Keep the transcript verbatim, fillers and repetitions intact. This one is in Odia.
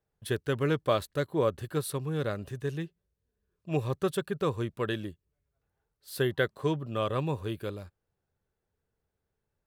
ଯେତେବେଳେ ପାସ୍ତାକୁ ଅଧିକ ସମୟ ରାନ୍ଧିଦେଲି, ମୁଁ ହତଚକିତ ହୋଇପଡ଼ିଲି। ସେଇଟା ଖୁବ୍ ନରମ ହୋଇଗଲା।